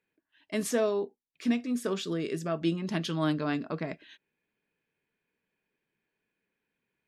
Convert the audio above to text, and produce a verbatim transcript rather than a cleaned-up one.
And so connecting socially is about being intentional and going, okay,